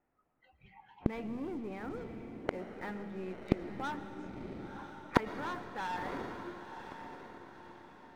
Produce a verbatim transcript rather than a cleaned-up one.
Magnesium is M G two plus hydroxide